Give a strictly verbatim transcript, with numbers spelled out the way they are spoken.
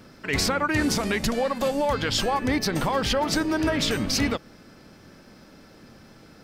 Saturday and Sunday to one of the largest swap meets and car shows in the nation. See the